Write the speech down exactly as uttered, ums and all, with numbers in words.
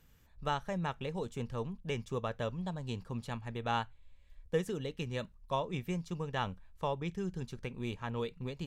và khai mạc lễ hội truyền thống đền chùa Bà Tấm năm hai nghìn không trăm hai mươi ba. Tới dự lễ kỷ niệm có Ủy viên Trung ương Đảng, Phó Bí thư Thường trực Thành ủy Hà Nội Nguyễn Thị